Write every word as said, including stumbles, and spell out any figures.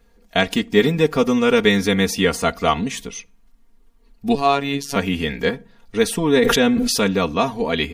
Erkeklerin de kadınlara benzemesi yasaklanmıştır. Buhari sahihinde Resul-i Ekrem sallallahu aleyhi